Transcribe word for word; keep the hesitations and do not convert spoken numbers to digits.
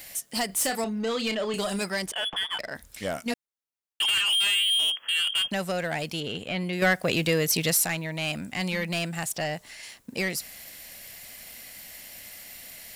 had several million illegal immigrants there. Yeah. No, no voter I D. In New York, what you do is you just sign your name, and your name has to... Yours,